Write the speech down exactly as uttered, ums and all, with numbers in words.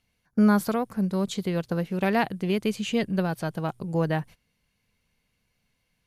на срок до четвёртого февраля две тысячи двадцатого года.